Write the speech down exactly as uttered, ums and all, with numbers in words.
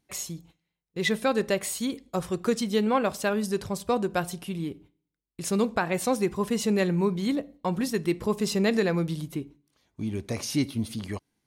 Taxi. Les chauffeurs de taxi offrent quotidiennement leurs services de transport de particuliers. Ils sont donc par essence des professionnels mobiles, en plus d'être des professionnels de la mobilité. Oui, le taxi est une figure